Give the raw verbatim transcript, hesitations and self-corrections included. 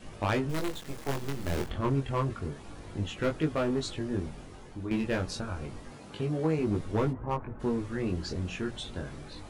Five minutes before midnight, Tommy Tonker, instructed by Mister New, who waited outside, came away with one pocketful of rings and shirt studs.